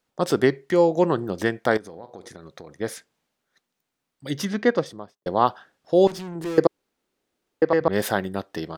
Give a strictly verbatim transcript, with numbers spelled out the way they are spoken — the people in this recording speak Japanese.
まず別表ごのにの全体像はこちらの通りです。位置づけとしましては、法人税倍の明細になっています。